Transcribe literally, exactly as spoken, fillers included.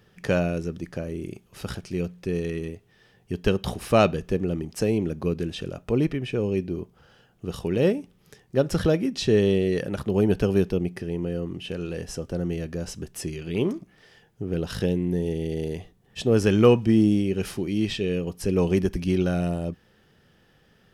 אז הבדיקה היא הופכת להיות יותר תכופה בהתאם לממצאים, לגודל של הפוליפים שהורידו וכו'. גם צריך להגיד שאנחנו רואים יותר ויותר מקרים היום של סרטן המעי הגס בצעירים, ולכן ישנו איזה לובי רפואי שרוצה להוריד את גיל